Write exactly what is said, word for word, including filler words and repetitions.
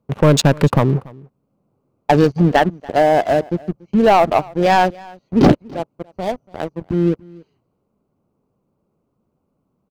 Vorentscheid gekommen? Also es ist ein ganz äh, diffiziler und auch sehr schwieriger Prozess. Also die